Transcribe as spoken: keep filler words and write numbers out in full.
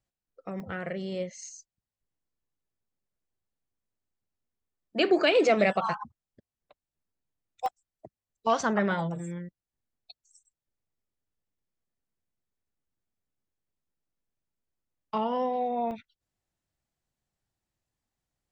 Om Aris. Dia bukanya jam berapa, Kak? Oh, sampai malam. Oh,